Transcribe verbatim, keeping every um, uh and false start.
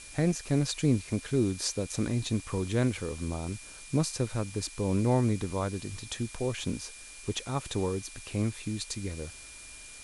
Hence Canestrini concludes that some ancient progenitor of man must have had this bone normally divided into two portions, which afterwards became fused together.